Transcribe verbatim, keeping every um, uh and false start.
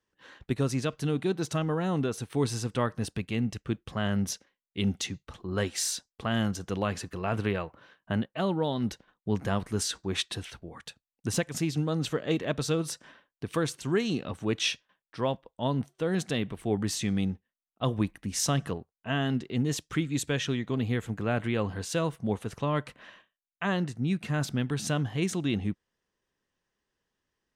Because he's up to no good this time around as the forces of darkness begin to put plans into place. Plans that the likes of Galadriel and Elrond will doubtless wish to thwart. The second season runs for eight episodes, the first three of which drop on Thursday before resuming a weekly cycle. And in this preview special, you're going to hear from Galadriel herself, Morfydd Clark, and new cast member Sam Hazeldine, who